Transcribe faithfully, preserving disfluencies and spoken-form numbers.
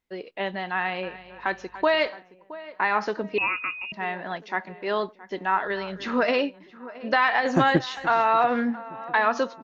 and then I had to quit. I also competed time in like track and field. Did not really enjoy that as much. Um, I also